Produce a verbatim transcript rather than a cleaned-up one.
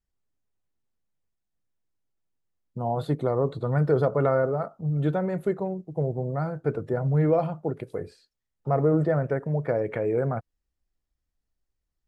No, sí, claro, totalmente. O sea, pues la verdad, yo también fui con, como con unas expectativas muy bajas porque pues Marvel últimamente como que ha decaído demasiado.